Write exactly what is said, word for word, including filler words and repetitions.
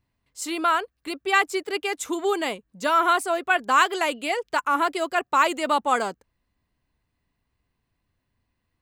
श्रीमान, कृपया चित्रकेँ छूबू नहि! जँ अहाँसँ ओहि पर दाग लागि गेल तँ अहाँकेँ ओकर पाइ देबय पड़त।